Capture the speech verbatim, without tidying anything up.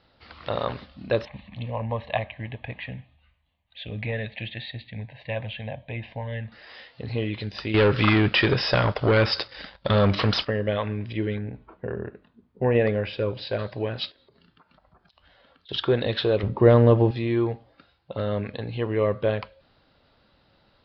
Um, that's you know our most accurate depiction. So again, it's just assisting with establishing that baseline. And here you can see our view to the southwest um, from Springer Mountain, viewing or orienting ourselves southwest. Just go ahead and exit out of ground level view, um, and here we are back